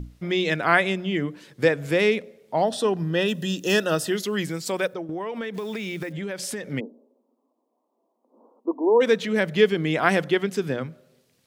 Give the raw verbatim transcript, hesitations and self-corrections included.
me and I in you, that they also may be in us. Here's the reason, so that the world may believe that you have sent me. The glory that you have given me, I have given to them,